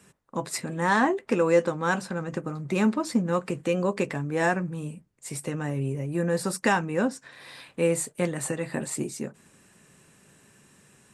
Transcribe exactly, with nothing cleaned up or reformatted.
opcional, que lo voy a tomar solamente por un tiempo, sino que tengo que cambiar mi sistema de vida. Y uno de esos cambios es el hacer ejercicio.